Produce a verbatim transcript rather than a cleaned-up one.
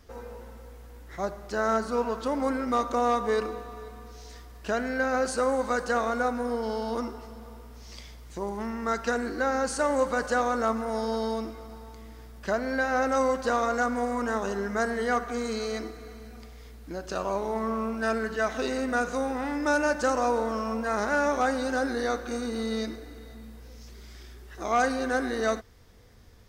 حتى زرتم المقابر كلا سوف تعلمون ثم كلا سوف تعلمون كلا لو تعلمون علم اليقين لترون الجحيم ثم لترونها عين اليقين عين اليقين